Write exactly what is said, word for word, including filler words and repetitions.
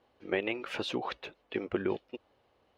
Manning versucht, den Piloten